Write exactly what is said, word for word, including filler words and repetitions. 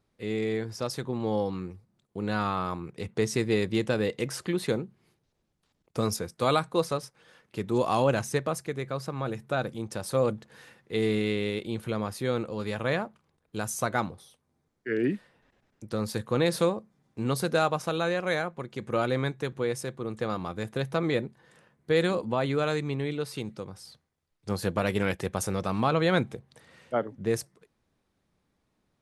Eh, se hace como mm, una mm, especie de dieta de exclusión. Entonces, todas las cosas que tú ahora sepas que te causan malestar, hinchazón, eh, inflamación o diarrea, las sacamos. Ok. Entonces, con eso no se te va a pasar la diarrea porque probablemente puede ser por un tema más de estrés también, pero va a ayudar a disminuir los síntomas. Entonces, para que no le esté pasando tan mal, obviamente. Claro.